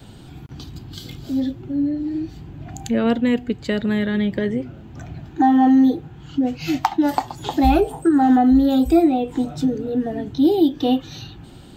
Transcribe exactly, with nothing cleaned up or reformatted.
ఎవరు నేర్పించారు నైరా నీకు అది? మా మమ్మీ. ఫ్రెండ్స్ మా మమ్మీ అయితే నేర్పించింది మనకి.